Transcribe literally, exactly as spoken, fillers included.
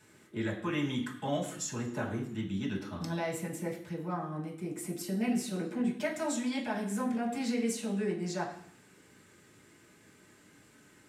Et la polémique enfle sur les tarifs des billets de train. La S N C F prévoit un été exceptionnel. Sur le pont du quatorze juillet, par exemple, un T G V sur deux est déjà